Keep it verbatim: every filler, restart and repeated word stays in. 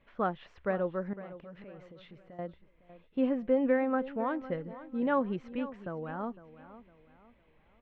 Flush spread over her neck and face as she said, "He has been very much wanted. You know he speaks so well."